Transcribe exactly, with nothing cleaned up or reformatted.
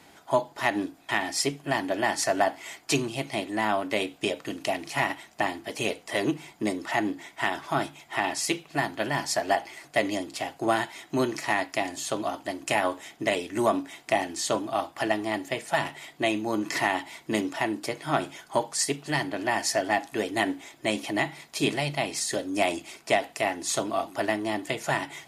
หกพันห้าสิบ ล้านดอลลาร์สหรัฐจึงเฮ็ดให้ลาวได้เปรียบดุลการค้าต่างประเทศถึง หนึ่งพันห้าร้อยห้าสิบ ล้านดอลลาร์สหรัฐแต่เนื่องจากว่ามูลค่าการส่งออกดังกล่าวได้รวมการส่งออกพลังงานไฟฟ้าในมูลค่า หนึ่งพันเจ็ดร้อยหกสิบ ล้านดอลลาร์สหรัฐด้วยนั้นในขณะที่รายได้ส่วนใหญ่จากการส่งออกพลังงานไฟฟ้า